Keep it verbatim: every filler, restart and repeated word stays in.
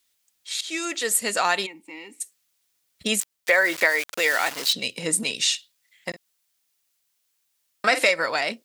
huge as his audience is, he's very, very clear on his his niche. And my favorite way.